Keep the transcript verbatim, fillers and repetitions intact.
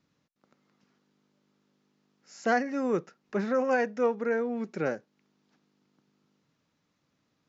салют пожелай доброе утро